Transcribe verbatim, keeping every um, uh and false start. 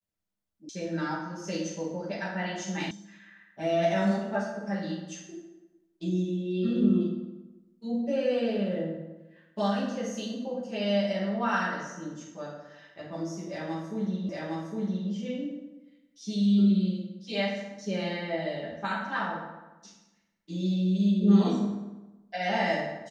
Terminar, não sei, tipo, porque aparentemente, eh, é um mundo pós-apocalíptico e Uhum. super punk, assim, porque é no ar, assim, tipo, é como se é uma fuli é uma fuligem Hum. que que é f que é fatal. E Nossa. é.